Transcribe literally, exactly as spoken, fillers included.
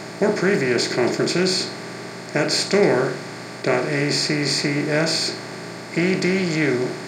or previous conferences at store dot a c c s dot e d u